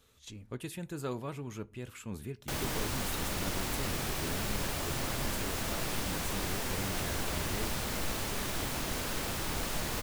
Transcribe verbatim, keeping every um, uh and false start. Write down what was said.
Ojciec Święty zauważył, że pierwszą z wielkich duchownych jest nawrócenie